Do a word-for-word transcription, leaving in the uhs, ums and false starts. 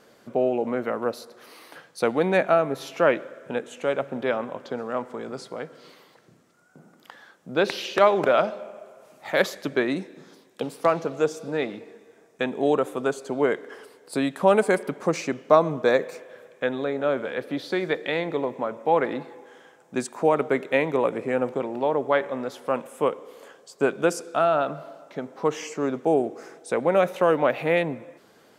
ball or move our wrist. So when that arm is straight and it's straight up and down, I'll turn around for you this way, this shoulder has to be in front of this knee in order for this to work. So you kind of have to push your bum back and lean over. If you see the angle of my body, there's quite a big angle over here, and I've got a lot of weight on this front foot, so that this arm can push through the ball. So when I throw my hand,